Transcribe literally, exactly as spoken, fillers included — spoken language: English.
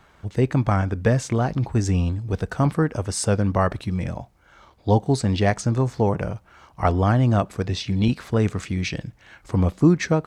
They combine the best Latin cuisine with the comfort of a Southern barbecue meal. Locals in Jacksonville, Florida, are lining up for this unique flavor fusion, from a food truck